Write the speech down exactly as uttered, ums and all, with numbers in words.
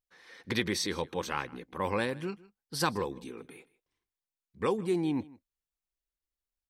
Kdyby si ho pořádně prohlédl, zabloudil by. Blouděním